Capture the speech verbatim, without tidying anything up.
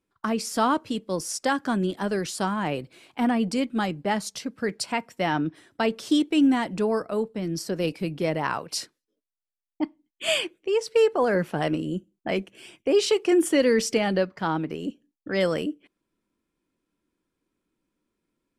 I saw people stuck on the other side, and I did my best to protect them by keeping that door open so they could get out. These people are funny. Like, they should consider stand-up comedy, really.